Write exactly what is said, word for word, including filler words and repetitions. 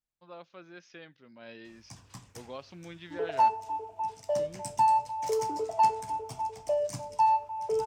não dá pra fazer sempre, mas eu gosto muito de viajar. Sim.